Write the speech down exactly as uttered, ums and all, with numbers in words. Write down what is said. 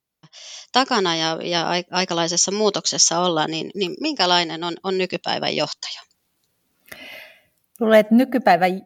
takana ja, ja aikalaisessa muutoksessa ollaan, niin, niin minkälainen on, on nykypäivän johtaja? Luulen, että nykypäivän